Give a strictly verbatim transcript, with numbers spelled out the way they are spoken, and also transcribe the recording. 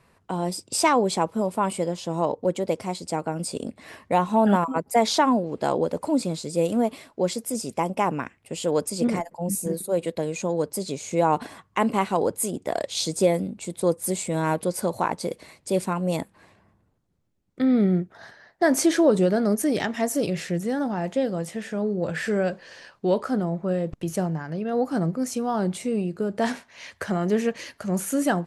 呃，下午小朋友放学的时候，我就得开始教钢琴。然后呢，在上午的我的空闲时间，因为我是自己单干嘛，就是我自己开嗯的公司，所以就等于说我自己需要安排好我自己的时间去做咨询啊，做策划这这方面。嗯，那其实我觉得能自己安排自己时间的话，这个其实我是我可能会比较难的，因为我可能更希望去一个单，可能就是可能思想